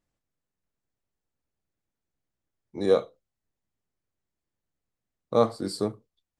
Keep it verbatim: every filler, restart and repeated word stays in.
Ja. Ach, siehst du.